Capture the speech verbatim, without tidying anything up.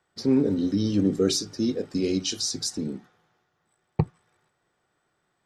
and Lee University at the age of sixteen.